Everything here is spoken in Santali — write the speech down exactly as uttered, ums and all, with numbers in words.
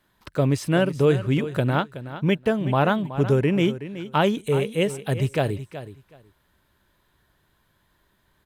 ᱠᱚᱢᱤᱥᱚᱱᱟᱨ ᱫᱚᱭ ᱦᱩᱭᱩᱜ ᱠᱟᱱᱟ ᱢᱤᱫᱴᱟᱝ ᱢᱟᱨᱟᱝ ᱦᱩᱫᱟᱹ ᱨᱤᱱᱤᱡ ᱟᱭ ᱮ ᱮᱥ ᱟᱫᱷᱤᱠᱟᱨᱤᱠ ᱾